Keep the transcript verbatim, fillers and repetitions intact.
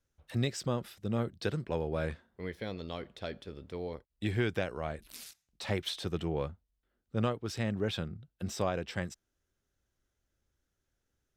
And next month, the note didn't blow away. When we found the note taped to the door. You heard that right. Taped to the door. The note was handwritten inside a trans...